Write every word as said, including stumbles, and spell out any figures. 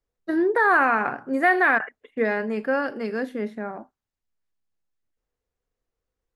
真的啊你在哪儿学？哪个哪个学校？